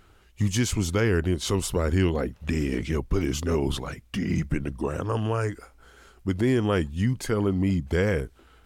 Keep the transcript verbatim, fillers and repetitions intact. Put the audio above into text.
you just was there. And then some spot he'll like dig. He'll put his nose like deep in the ground. I'm like, but then like you telling me that